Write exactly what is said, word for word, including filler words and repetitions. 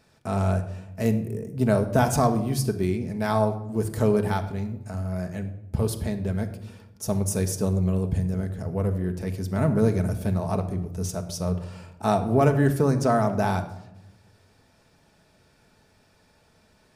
Uh, and, you know, that's how we used to be. And now with COVID happening uh, and post-pandemic, some would say still in the middle of the pandemic, whatever your take is, man, I'm really going to offend a lot of people with this episode. Uh, whatever your feelings are on that,